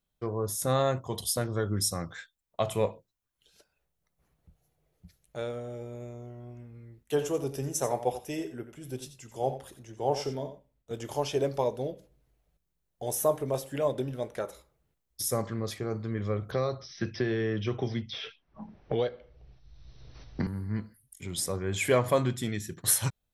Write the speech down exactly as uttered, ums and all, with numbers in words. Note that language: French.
Sur cinq contre cinq virgule cinq. À toi. Euh, Quel joueur de tennis a remporté le plus de titres du Grand Prix- du Grand Chemin, euh, du Grand Chelem, pardon, en simple masculin en deux mille vingt-quatre? Simple masculin deux mille vingt-quatre, c'était Djokovic. Ouais. Mhm. Je le savais. Je suis un fan de tennis, c'est pour ça.